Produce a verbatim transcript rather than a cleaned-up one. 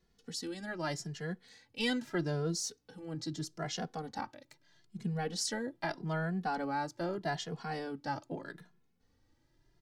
pursuing their licensure, and for those who want to just brush up on a topic. You can register at learn dot o a s b o dash ohio dot org.